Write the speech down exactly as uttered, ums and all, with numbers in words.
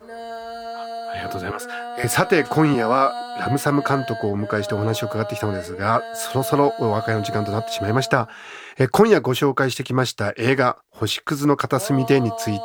ありがとうございます。えー、さて今夜はラムサム監督をお迎えしてお話を伺ってきたのですが、そろそろお別れの時間となってしまいました。えー、今夜ご紹介してきました映画星屑の片隅でについて